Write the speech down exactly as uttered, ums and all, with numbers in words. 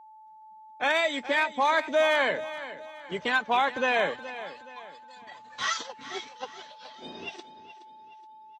Hey, you can't park there! You can't park there!